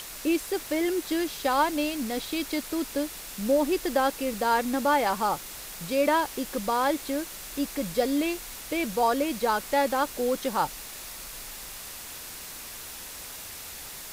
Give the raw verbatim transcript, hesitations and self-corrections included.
इस फिल्म च शाह ने नशे च धुत मोहित दा किरदार नभाया हा, जेह्ड़ा इकबाल च इक जल्ले ते बौले जागतै दा कोच हा।